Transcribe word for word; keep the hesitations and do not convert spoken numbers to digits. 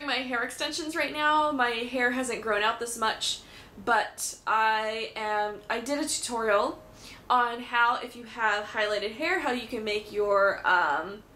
My hair extensions right now. My hair hasn't grown out this much, but I am I did a tutorial on how, if you have highlighted hair, how you can make your um,